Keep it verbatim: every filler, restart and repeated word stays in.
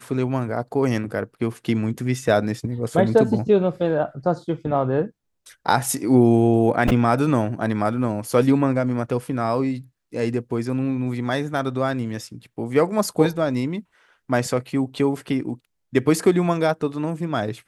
fui ler o mangá correndo, cara, porque eu fiquei muito viciado nesse negócio, foi Mas tu muito bom. assistiu no final, tu assistiu o final dele? Assi- o animado não, animado não. Só li o mangá mesmo até o final e, e aí depois eu não, não vi mais nada do anime, assim. Tipo, eu vi algumas coisas Pô, do anime, mas só que o que eu fiquei. o- Depois que eu li o mangá todo, eu não vi mais.